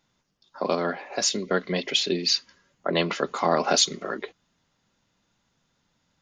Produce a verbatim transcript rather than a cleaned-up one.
However, Hessenberg matrices are named for Karl Hessenberg.